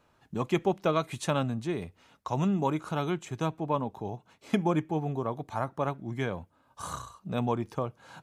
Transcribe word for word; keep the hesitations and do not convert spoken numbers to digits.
몇 개 뽑다가 귀찮았는지 검은 머리카락을 죄다 뽑아놓고 흰 머리 뽑은 거라고 바락바락 우겨요. 하, 내 머리털